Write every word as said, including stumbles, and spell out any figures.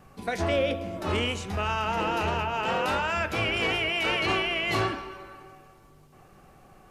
Versteh, ich mag ihn.